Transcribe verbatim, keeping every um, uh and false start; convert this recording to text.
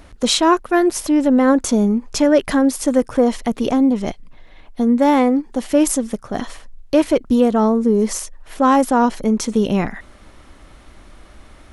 The shock runs through the mountain till it comes to the cliff at the end of it, and then the face of the cliff, if it be at all loose, flies off into the air.